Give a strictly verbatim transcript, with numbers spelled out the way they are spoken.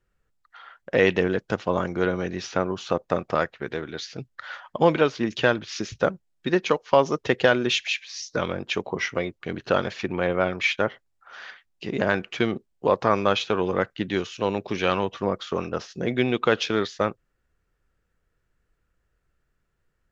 E-Devlet'te falan göremediysen ruhsattan takip edebilirsin. Ama biraz ilkel bir sistem. Bir de çok fazla tekelleşmiş bir sistem. Yani çok hoşuma gitmiyor. Bir tane firmaya vermişler. Ki Yani tüm vatandaşlar olarak gidiyorsun, onun kucağına oturmak zorundasın. E, günlük kaçırırsan